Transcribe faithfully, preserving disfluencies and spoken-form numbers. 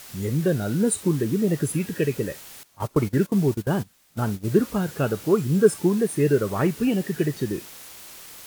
எந்த நல்ல ஸ்கூல்லையும் எனக்கு சீட்டு கிடைக்கல. அப்படி இருக்கும்போதுதான் நான் எதிர்பார்க்காதப்போ இந்த ஸ்கூல்ல சேருற வாய்ப்பு எனக்கு கிடைச்சது.